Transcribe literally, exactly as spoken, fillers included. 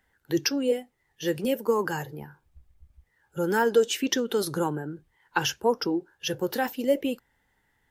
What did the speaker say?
gdy czuje, że gniew go ogarnia. Ronaldo ćwiczył to z gromem, aż poczuł, że potrafi lepiej